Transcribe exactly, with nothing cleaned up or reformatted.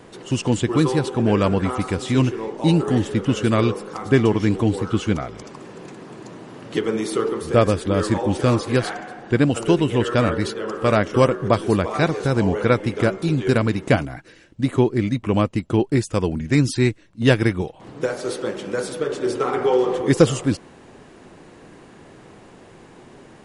sus consecuencias como la modificación inconstitucional del orden constitucional. Dadas las circunstancias, tenemos todos los canales para actuar bajo la Carta Democrática Interamericana, dijo el diplomático estadounidense y agregó: Esta suspensión